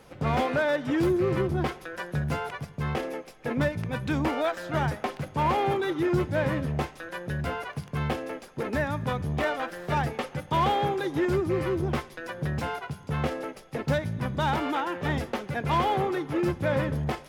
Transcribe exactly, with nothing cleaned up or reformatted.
Only you can make me do what's right. Only you, baby, will never get a fight. Only you can take me by my hand, and only you, baby,